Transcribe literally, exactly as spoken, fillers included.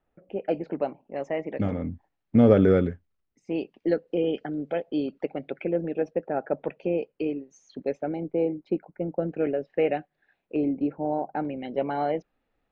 Que, ay, discúlpame, ¿me vas a decir No, algo? no, no. No, dale, dale. Sí, lo, eh, a mí, pa- y te cuento que él es muy respetado acá porque él, supuestamente el chico que encontró la esfera, él dijo, a mí me han llamado